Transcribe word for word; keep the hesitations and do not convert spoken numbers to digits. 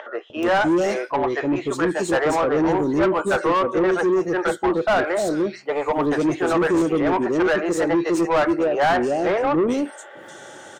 protegida, eh, como servicio presentaremos denuncia contra todos quienes resulten responsables, ya que como servicio no permitiremos que se realicen este tipo de actividades, menos